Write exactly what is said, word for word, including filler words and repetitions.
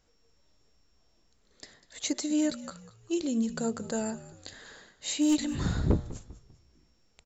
в четверг или никогда фильм